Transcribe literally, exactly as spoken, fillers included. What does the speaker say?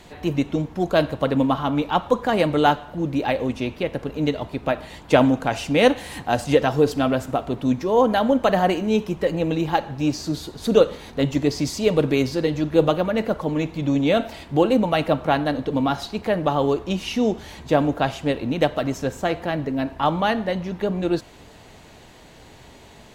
ditumpukan kepada memahami apakah yang berlaku di I O J K ataupun Indian Occupied Jammu Kashmir uh, sejak tahun sembilan belas empat puluh tujuh. Namun pada hari ini kita ingin melihat di sudut dan juga sisi yang berbeza dan juga bagaimanakah komuniti dunia boleh memainkan peranan untuk memastikan bahawa isu Jammu Kashmir ini dapat diselesaikan dengan aman dan juga menerus